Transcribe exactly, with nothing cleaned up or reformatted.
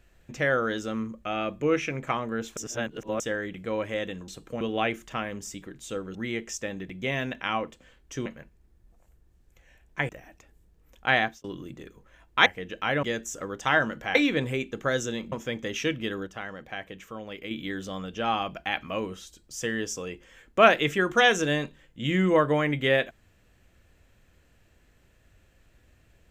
terrorism, uh, Bush and Congress sent it necessary to go ahead and appoint a lifetime Secret Service, re-extended again out to women. I hate that. I absolutely do. I, I don't get a retirement package. I even hate the president. I don't think they should get a retirement package for only eight years on the job at most. Seriously. But if you're president, you are going to get